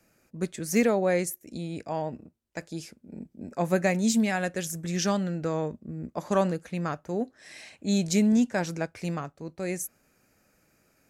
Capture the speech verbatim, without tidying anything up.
byciu zero waste i o takich, o weganizmie, ale też zbliżonym do ochrony klimatu. I Dziennikarz dla Klimatu to jest